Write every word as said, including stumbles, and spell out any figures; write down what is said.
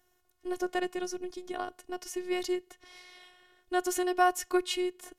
Na to tady ty rozhodnutí dělat, na to si věřit, na to se nebát skočit